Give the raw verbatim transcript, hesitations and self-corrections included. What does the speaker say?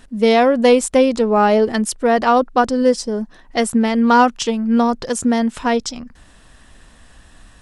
There they stayed a while and spread out but a little, as men marching, not as men fighting.